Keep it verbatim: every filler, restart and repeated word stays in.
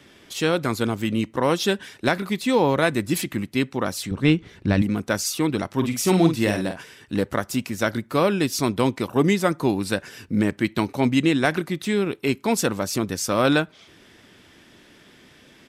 Dans un avenir proche, l'agriculture aura des difficultés pour assurer l'alimentation de la production mondiale. Les pratiques agricoles sont donc remises en cause. Mais peut-on combiner l'agriculture et conservation des sols ?